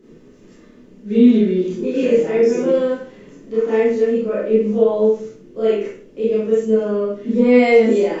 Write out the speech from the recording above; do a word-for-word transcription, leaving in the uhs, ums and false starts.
Really, really good It is. friend, I I would say. remember the times where he got involved, like in your personal Yes. Yeah.